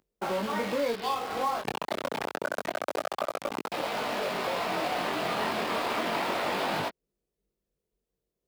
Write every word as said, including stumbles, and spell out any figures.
Going to the bridge.